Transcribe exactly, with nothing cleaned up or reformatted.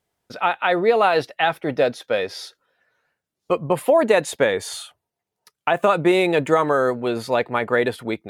I, I realized after Dead Space, but before Dead Space, I thought being a drummer was like my greatest weakness.